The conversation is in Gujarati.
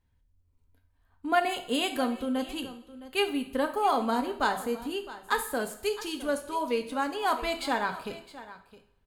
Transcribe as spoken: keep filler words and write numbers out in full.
મને એ ગમતું નથી કે વિતરકો અમારી પાસેથી આ સસ્તી ચીજવસ્તુઓ વેચવાની અપેક્ષા રાખે.